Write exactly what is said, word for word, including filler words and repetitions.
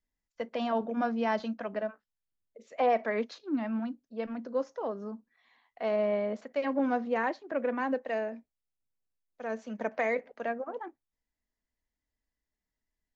Você tem alguma viagem program É pertinho, é muito e é muito gostoso. Eh, você tem alguma viagem programada pra pra, assim, pra perto por agora?